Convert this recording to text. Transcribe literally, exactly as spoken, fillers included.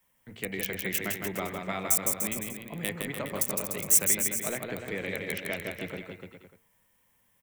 Kérdésekre is megpróbálunk választ kapni, amelyek a mi tapasztalataink szerint a legtöbb félreértést keltették.